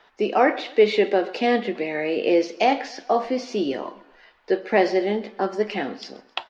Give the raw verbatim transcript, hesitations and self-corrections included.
The Archbishop of Canterbury is "ex officio" the President of the Council.